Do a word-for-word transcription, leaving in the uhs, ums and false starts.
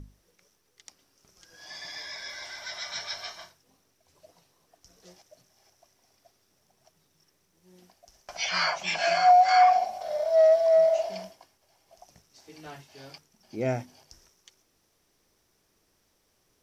It's been nice, Joe. Yeah.